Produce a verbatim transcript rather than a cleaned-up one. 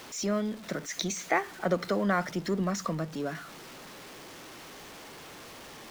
La facción trotskista adoptó una actitud más combativa.